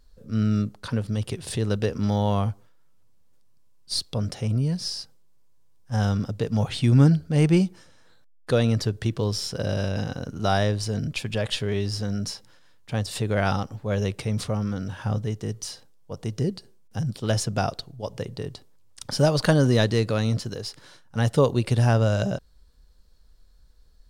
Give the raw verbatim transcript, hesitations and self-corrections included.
mm, kind of make it feel a bit more spontaneous, um, a bit more human, maybe, going into people's uh, lives and trajectories and trying to figure out where they came from and how they did what they did, and less about what they did. So that was kind of the idea going into this. And I thought we could have a